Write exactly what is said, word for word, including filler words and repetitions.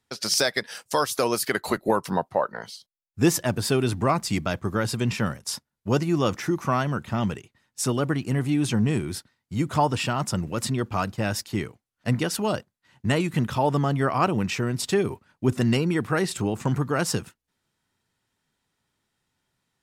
just a second. First, though, let's get a quick word from our partners. This episode is brought to you by Progressive Insurance. Whether you love true crime or comedy, celebrity interviews or news, you call the shots on what's in your podcast queue. And guess what? Now you can call them on your auto insurance too with the Name Your Price tool from Progressive.